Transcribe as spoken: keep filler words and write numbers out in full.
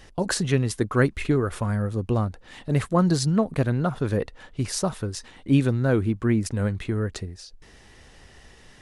Oxygen is the great purifier of the blood, and if one does not get enough of it, he suffers, even though he breathes no impurities.